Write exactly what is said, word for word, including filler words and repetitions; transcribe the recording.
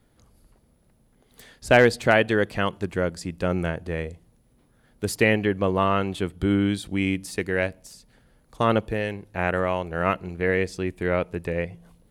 Cyrus tried to recount the drugs he'd done that day. The standard melange of booze, weed, cigarettes, Klonopin, Adderall, Neurontin variously throughout the day.